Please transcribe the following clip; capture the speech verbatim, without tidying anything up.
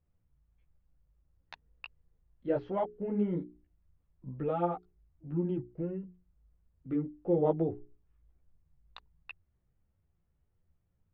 Yasua kuni bla blunikun ben kowabo.